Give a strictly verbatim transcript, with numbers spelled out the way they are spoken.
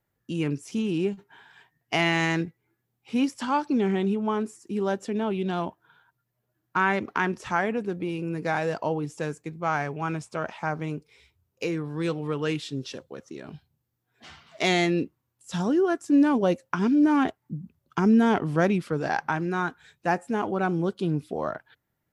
E M T, and he's talking to her, and he wants, he lets her know, you know, I'm I'm tired of the being the guy that always says goodbye. I want to start having a real relationship with you. And Tully lets him know, like, I'm not, I'm not ready for that. I'm not, that's not what I'm looking for.